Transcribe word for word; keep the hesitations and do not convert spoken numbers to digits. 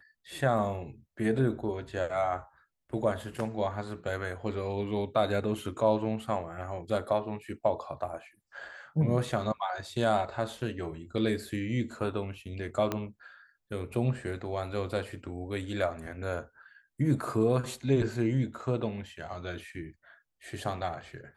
像别的国家，不管是中国还是北美或者欧洲，大家都是高中上完，然后在高中去报考大学。我没有嗯想到马来西亚它是有一个类似于预科的东西，你得高中就中学读完之后再去读个一两年的预科，类似于预科东西，然后再去去上大学。